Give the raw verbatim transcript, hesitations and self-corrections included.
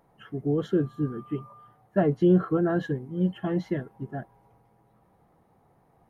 楚国设置的郡，在今河南省伊川县一带。